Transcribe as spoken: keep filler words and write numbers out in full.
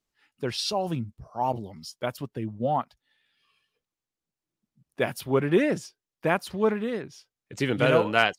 They're solving problems. That's what they want. That's what it is. That's what it is. It's even better you know, than that.